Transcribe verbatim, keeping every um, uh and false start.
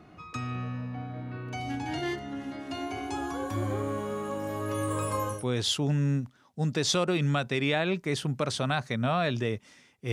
Pues un, un tesoro inmaterial que es un personaje, ¿no? El de